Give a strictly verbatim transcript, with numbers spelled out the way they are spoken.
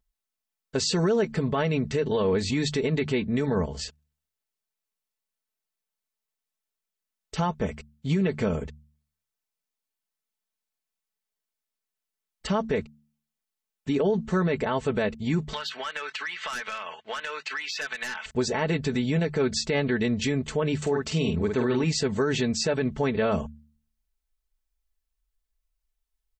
A Cyrillic combining titlo is used to indicate numerals. Topic: Unicode. Topic: The Old Purmic alphabet U plus one oh three five oh, one oh three seven F was added to the Unicode standard in June twenty fourteen with the release of version seven point oh.